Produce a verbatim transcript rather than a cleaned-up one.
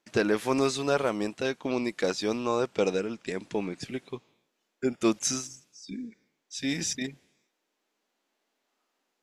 El teléfono es una herramienta de comunicación, no de perder el tiempo, ¿me explico? Entonces, sí, sí, sí.